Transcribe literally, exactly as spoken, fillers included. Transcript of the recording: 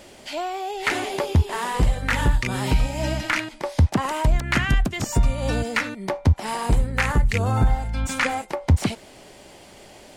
Hey, I am not my hair, I am not the skin, I am not your expectation.